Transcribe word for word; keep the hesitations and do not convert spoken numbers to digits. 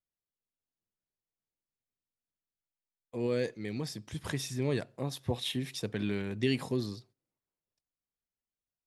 Ouais, mais moi, c'est plus précisément, il y a un sportif qui s'appelle euh, Derrick Rose.